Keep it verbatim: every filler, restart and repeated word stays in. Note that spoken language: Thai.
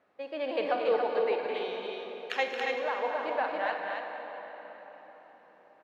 นี่ก็ยังเห็นทำตัวปกติดีใครจะรู้ล่ะว่าคนที่แบบนั้น